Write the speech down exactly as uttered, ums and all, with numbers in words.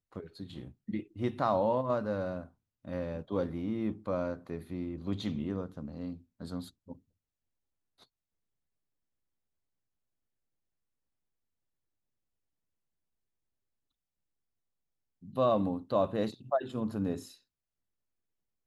Foi outro dia. Ri- Rita Ora, é, Dua Lipa, teve Ludmilla também. Mas eu não sei. Vamos, top. Aí a gente vai junto nesse.